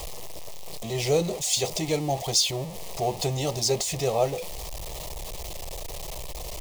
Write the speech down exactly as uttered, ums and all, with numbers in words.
Les jeunes firent également pression pour obtenir des aides fédérales